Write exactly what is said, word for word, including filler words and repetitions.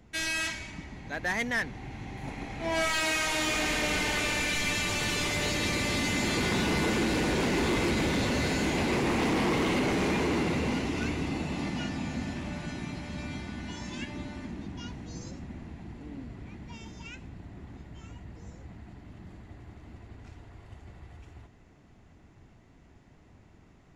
Dadahin nan.